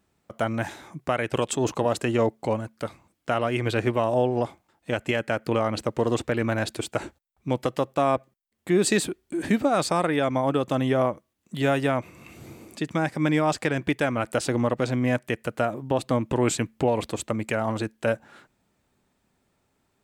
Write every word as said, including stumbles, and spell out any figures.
tänne Päritrots-uskovaisten joukkoon, että täällä on ihmisen hyvä olla ja tietää, että tulee aina sitä pudotuspelimenestystä. Mutta tota, kyllä siis hyvää sarjaa mä odotan ja, ja, ja sitten mä ehkä menin jo askeleen pitemmälle tässä, kun mä rupesin miettimään tätä Boston Bruinsin puolustusta, mikä on sitten